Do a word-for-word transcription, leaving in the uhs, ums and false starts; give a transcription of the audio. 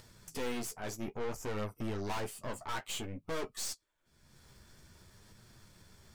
days as the author of the Life of Action books.